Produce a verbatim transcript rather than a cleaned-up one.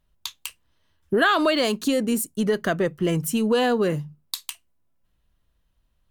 Ram wey dem kill dis Eid el Kabir plenty well well.